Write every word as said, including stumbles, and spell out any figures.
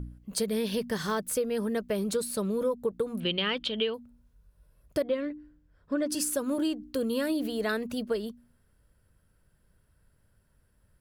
जॾहिं हिक हादिसे में हुन पंहिंजो समूरो कुटुंब विञाए छॾियो, त ॼणु हुन जी समूरी दुनिया ई वीरान थी पई।